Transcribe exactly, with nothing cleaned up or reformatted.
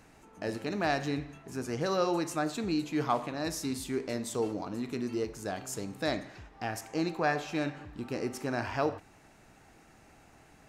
As you can imagine, it's gonna say, hello, it's nice to meet you, how can I assist you, and so on. And you can do the exact same thing. Ask any question, you can, it's gonna help